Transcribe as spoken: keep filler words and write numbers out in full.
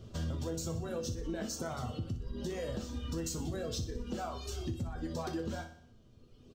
and bring some real shit next time. Yeah, bring some real shit. Yo, you got you by your back.